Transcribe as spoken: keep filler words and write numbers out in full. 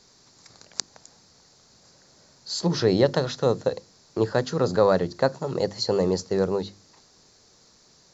Слушай, я так что-то не хочу разговаривать. Как нам это все на место вернуть?